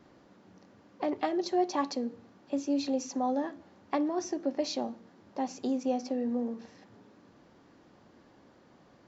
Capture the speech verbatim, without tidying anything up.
An amateur tattoo is usually smaller and more superficial, thus easier to remove.